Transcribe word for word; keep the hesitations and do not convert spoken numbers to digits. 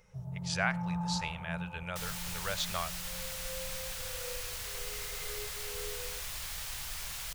Exactly the same, added another, and the rest nodded.